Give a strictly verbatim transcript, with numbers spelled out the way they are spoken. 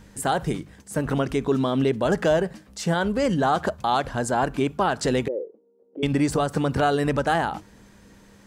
साथ ही संक्रमण के कुल मामले बढ़कर छियानवे लाख आठ हजार के पार चले गए। केंद्रीय स्वास्थ्य मंत्रालय ने बताया